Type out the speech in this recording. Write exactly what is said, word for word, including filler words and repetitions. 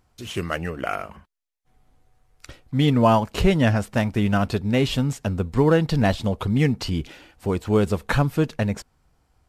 Meanwhile, Kenya has thanked the United Nations and the broader international community for its words of comfort and